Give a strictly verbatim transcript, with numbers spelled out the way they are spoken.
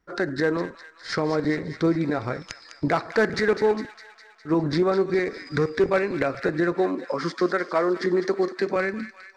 Doctor যেন সমাজে তৈরি না হয়। ডাক্তার যেরকম রোগ জীবাণুকে ধরতে পারেন, ডাক্তার যেরকম অসুস্থতার কারণ চিহ্নিত করতে পারেন,